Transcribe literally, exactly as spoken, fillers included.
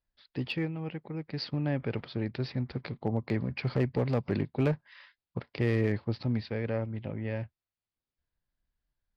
De hecho, yo no me recuerdo que es una, pero pues ahorita siento que como que hay mucho hype por la película, porque justo mi suegra, mi novia